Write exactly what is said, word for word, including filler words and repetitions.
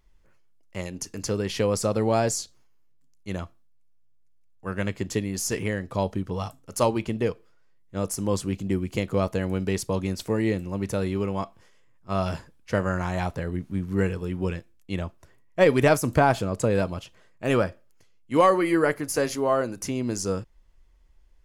And until they show us otherwise, you know, we're going to continue to sit here and call people out. That's all we can do. You know, that's the most we can do. We can't go out there and win baseball games for you. And let me tell you, you wouldn't want uh, Trevor and I out there. We, we really wouldn't, you know. Hey, we'd have some passion. I'll tell you that much. Anyway, you are what your record says you are, and the team is a